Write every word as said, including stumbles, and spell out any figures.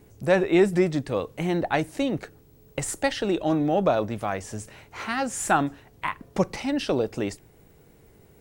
that is digital, and I think, especially on mobile devices, has some potential at least